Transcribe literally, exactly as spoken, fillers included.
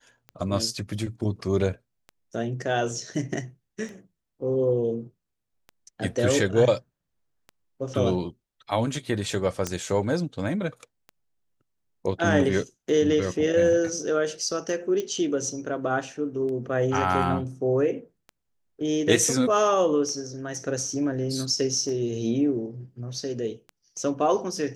ao nosso Sim, tipo de cultura. tá em casa. O, E tu até o. chegou, Ah, a- vou falar. tu, aonde que ele chegou a fazer show mesmo, tu lembra? Ou tu Ah, não ele, viu, não ele veio acompanhar? fez, eu acho que só até Curitiba, assim, para baixo do país é que ele não Ah, foi. E daí esses, São Paulo, esses mais para cima ali, não sei se Rio, não sei daí. São Paulo, com certeza.